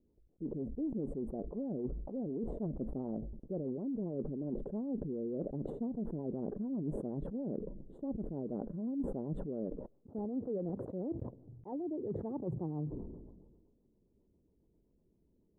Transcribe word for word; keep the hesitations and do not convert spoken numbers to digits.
Because businesses that grow, grow with Shopify. Get a one dollar per month trial period at shopify.com slash work. Shopify.com slash work. Planning for your next trip? Elevate your travel style.